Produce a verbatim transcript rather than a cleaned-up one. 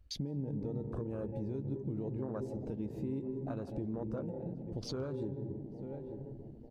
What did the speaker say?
Semaine dans notre premier épisode, aujourd'hui on va s'intéresser à l'aspect mental. Pour cela, j'ai